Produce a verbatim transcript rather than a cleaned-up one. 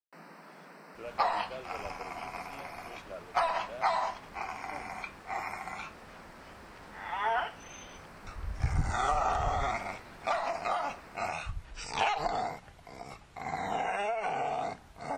La capital de la provincia es la localidad